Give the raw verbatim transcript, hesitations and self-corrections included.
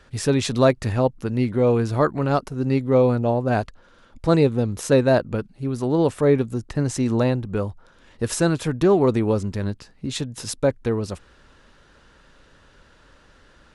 He said he should like to help the Negro. His heart went out to the Negro and all that. Plenty of them say that, but he was a little afraid of the Tennessee Land Bill. If Senator Dilworthy wasn't in it, he should suspect there was a